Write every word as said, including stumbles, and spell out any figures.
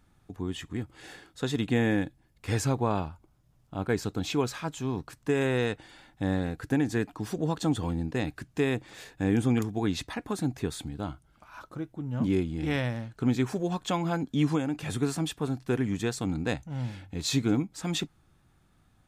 보여지고요. 사실 이게 개사과가 있었던 시월 사주 그때 에, 그때는 이제 그 후보 확정 전인데 그때 에, 윤석열 후보가 이십팔 퍼센트였습니다. 아, 그랬군요. 예, 예. 예. 그럼 이제 후보 확정한 이후에는 계속해서 삼십 퍼센트대를 유지했었는데 음. 예, 지금 삼십